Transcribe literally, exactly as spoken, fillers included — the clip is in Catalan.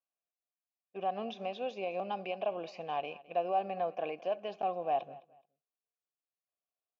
Durant uns mesos hi hagué un ambient revolucionari, gradualment neutralitzat des del govern.